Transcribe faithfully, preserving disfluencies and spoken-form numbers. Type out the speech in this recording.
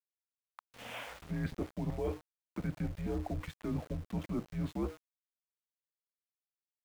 De esta forma, pretendían conquistar juntos la Tierra.